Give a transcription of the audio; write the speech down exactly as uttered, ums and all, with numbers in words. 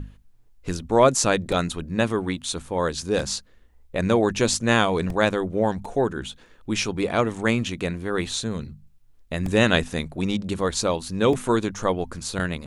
His broadside guns would never reach so far as this, and though we're just now in rather warm quarters, we shall be out of range again very soon. And then I think we need give ourselves no further trouble concerning it.